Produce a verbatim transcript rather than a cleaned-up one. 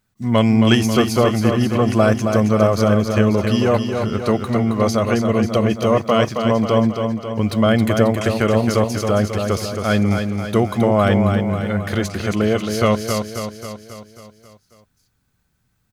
Man, man liest sozusagen die Bibel und leitet dann daraus eine Theologie ab, Dogmen, was auch immer, und damit arbeitet man dann. Und mein gedanklicher Ansatz ist eigentlich, dass ein Dogma, ein, ein christlicher Lehrsatz